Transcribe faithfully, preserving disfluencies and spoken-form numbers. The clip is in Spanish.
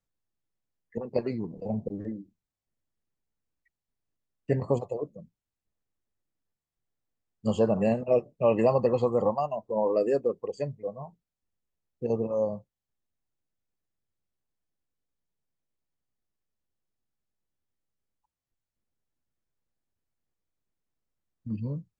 Gran película, gran película. ¿Qué más cosas te gustan? No sé, también nos nos olvidamos de cosas de romanos, como Gladiator, por ejemplo, ¿no? ¿Qué otro? Ujú.